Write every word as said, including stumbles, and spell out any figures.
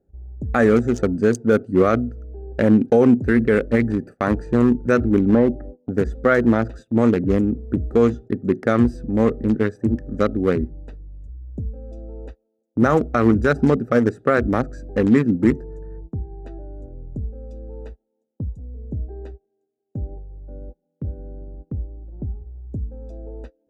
I also suggest that you add an on-trigger exit function that will make the sprite mask small again because it becomes more interesting that way. Now I will just modify the sprite masks a little bit